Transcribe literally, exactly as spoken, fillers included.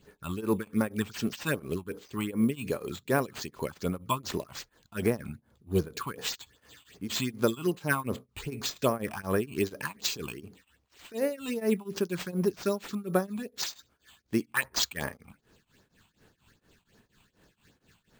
a little bit Magnificent Seven, a little bit Three Amigos, Galaxy Quest, and A Bug's Life, again with a twist. You see, the little town of Pigsty Alley is actually fairly able to defend itself from the bandits. The Axe Gang.